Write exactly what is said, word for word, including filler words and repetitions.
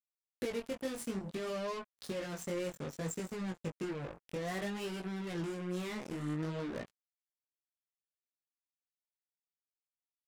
Pero ¿qué tal si yo quiero hacer eso? O sea, si es mi objetivo, quedarme en una línea y no volver.